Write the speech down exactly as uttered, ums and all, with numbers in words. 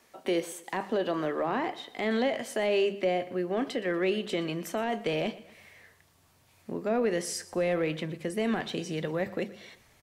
this applet on the right, and let's say that we wanted a region inside there. We'll go with a square region because they're much easier to work with.